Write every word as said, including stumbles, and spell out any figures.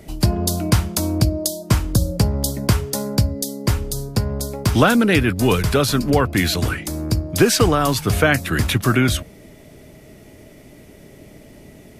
Laminated wood doesn't warp easily. This allows the factory to produce